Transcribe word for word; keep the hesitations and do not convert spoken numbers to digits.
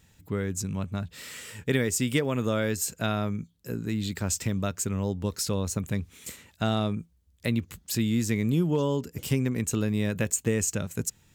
words and whatnot. Anyway, so you get one of those. Um, they usually cost ten bucks at an old bookstore or something. Um, and you so you're using a new world, a kingdom, interlinear. That's their stuff. That's